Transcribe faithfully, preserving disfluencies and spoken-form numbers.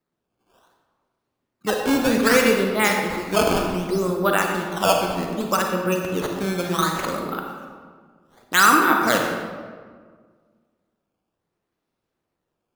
But even greater than that, if you want me doing what I can accomplish with people, I can bring you a single mind for a while. Now, I'm not perfect.